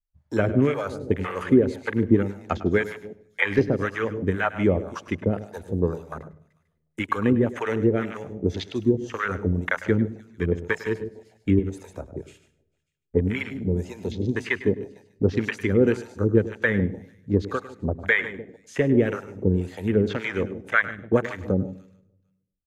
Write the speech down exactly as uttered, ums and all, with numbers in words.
Las nuevas tecnologías permitieron, a su vez, el desarrollo de la bioacústica del fondo del mar, y con ella fueron llegando los estudios sobre la comunicación de los peces y de los cetáceos. En mil novecientos sesenta y siete, los investigadores Roger Payne y Scott McVeigh se aliaron con el ingeniero de sonido Frank Waddington